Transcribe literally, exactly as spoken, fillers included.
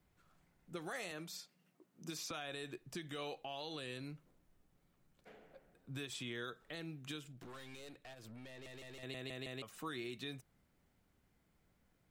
the Rams decided to go all in this year and just bring in as many, many, many, many free agents